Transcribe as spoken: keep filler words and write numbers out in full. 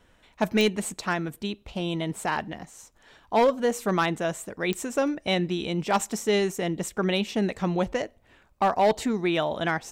have made this a time of deep pain and sadness. All of this reminds us that racism and the injustices and discrimination that come with it are all too real in our